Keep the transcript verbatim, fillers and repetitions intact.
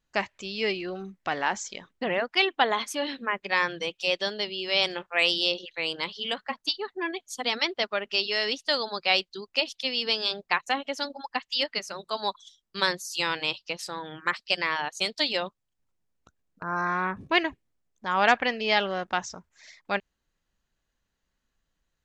castillo y un palacio. Creo que el palacio es más grande, que es donde viven los reyes y reinas. Y los castillos no necesariamente, porque yo he visto como que hay duques que viven en casas que son como castillos, que son como mansiones, que son más que nada, siento yo. Ah, bueno, ahora aprendí algo de paso. Bueno,